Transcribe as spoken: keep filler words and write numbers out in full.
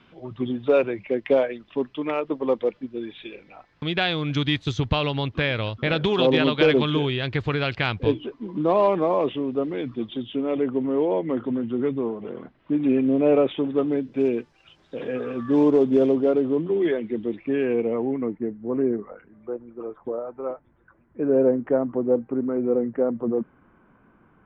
utilizzare Kakà infortunato per la partita di Siena. Mi dai un giudizio su Paolo Montero? Era duro Paolo dialogare Montero, con lui, anche fuori dal campo? No, no, assolutamente, eccezionale come uomo e come giocatore. Quindi non era assolutamente eh, duro dialogare con lui, anche perché era uno che voleva il bene della squadra ed era in campo dal primo ed era in campo dal